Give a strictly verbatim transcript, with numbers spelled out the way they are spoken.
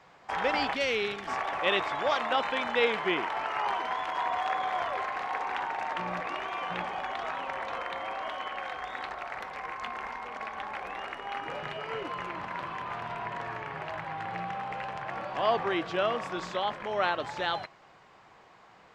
Many games, and it's one nothing Navy. Aubrey Jones, the sophomore out of South